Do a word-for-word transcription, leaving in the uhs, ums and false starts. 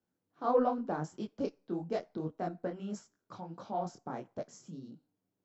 how long does it take to get to Tampines Concourse by taxi